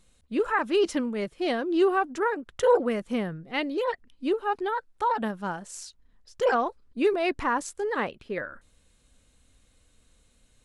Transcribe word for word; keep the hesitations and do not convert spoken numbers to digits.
You have eaten with him, you have drunk too with him, and yet you have not thought of us. Still, you may pass the night here."